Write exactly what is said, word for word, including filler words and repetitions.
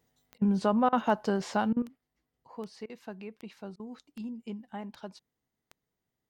Im Sommer hatte San Jose vergeblich versucht, ihn in ein Transferfenster